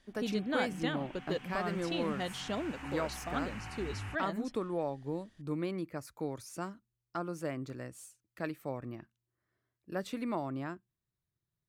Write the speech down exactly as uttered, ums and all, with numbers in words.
He did not doubt but that Bontemps had shown the correspondence to his friends. Ha avuto luogo domenica scorsa a Los Angeles, California. La cerimonia